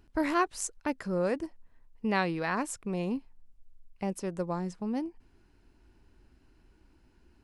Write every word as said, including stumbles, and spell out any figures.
"Perhaps I could, now you ask me," answered the wise woman.